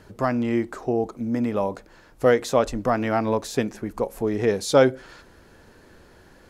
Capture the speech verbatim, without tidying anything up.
Brand new Korg Minilog. Very exciting brand new analog synth we've got for you here. So